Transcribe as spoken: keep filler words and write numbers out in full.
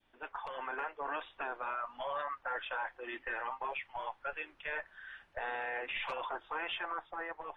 کاملا درسته و ما هم در شهرداری تهران باش موافقیم که شاخص‌های شناسایی بافت